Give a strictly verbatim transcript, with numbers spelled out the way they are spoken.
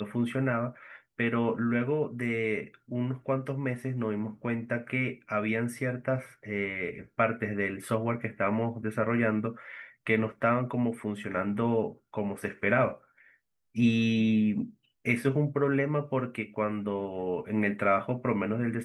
funcionaba, pero luego de unos cuantos meses nos dimos cuenta que habían ciertas eh, partes del software que estábamos desarrollando que no estaban como funcionando como se esperaba. Y eso es un problema porque cuando en el trabajo, por lo menos del